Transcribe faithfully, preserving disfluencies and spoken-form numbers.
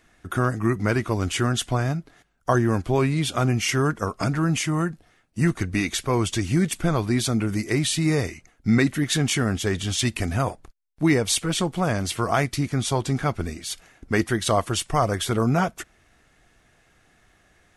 Your current group medical insurance plan? Are your employees uninsured or underinsured? You could be exposed to huge penalties under the A C A. Matrix Insurance Agency can help. We have special plans for I T consulting companies. Matrix offers products that are not